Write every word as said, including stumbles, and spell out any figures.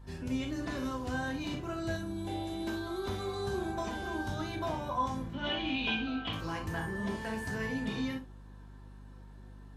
เลี้ยงเรือไว้ประลึงบ่รวยบ่อ่องไพลหลายนั้นแต่ใส่เมีย